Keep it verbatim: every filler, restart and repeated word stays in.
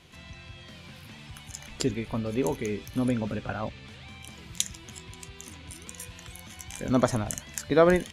Es decir, que cuando digo que no vengo preparado. Pero no pasa nada. Quiero abrir